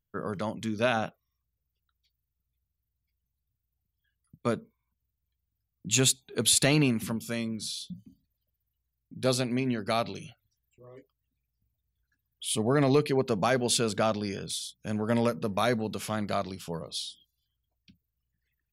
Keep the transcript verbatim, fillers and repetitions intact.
or, or don't do that. But just abstaining from things doesn't mean you're godly. Right. So we're going to look at what the Bible says godly is, and we're going to let the Bible define godly for us.